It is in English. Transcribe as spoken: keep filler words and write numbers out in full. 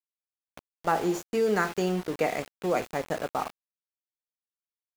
but it's still nothing to get too excited about.